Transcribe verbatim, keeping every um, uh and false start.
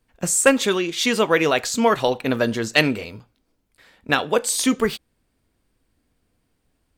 Essentially, she's already like Smart Hulk in Avengers Endgame. Now, what superhero